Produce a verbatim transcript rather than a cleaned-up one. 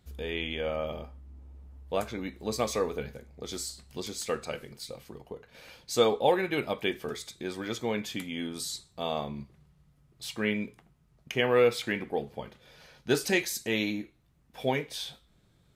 a, uh, well, actually, we, let's not start with anything. Let's just, let's just start typing stuff real quick. So all we're going to do an update first is we're just going to use um, screen, camera, screen to world point. This takes a point